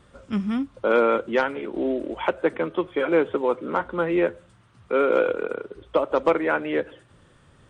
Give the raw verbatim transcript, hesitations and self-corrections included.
آه يعني وحتى كان تضفي عليها صبغة المحكمة هي آه تعتبر يعني